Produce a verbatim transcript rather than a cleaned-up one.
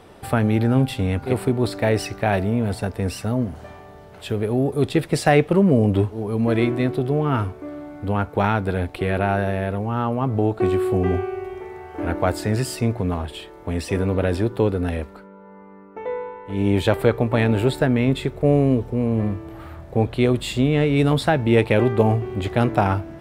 Família não tinha, porque eu fui buscar esse carinho, essa atenção. Deixa eu ver, eu, eu tive que sair para o mundo. Eu morei dentro de uma, de uma quadra que era, era uma, uma boca de fumo. Era quatrocentos e cinco Norte, conhecida no Brasil todo na época. E já fui acompanhando justamente com, com, com o que eu tinha e não sabia, que era o dom de cantar.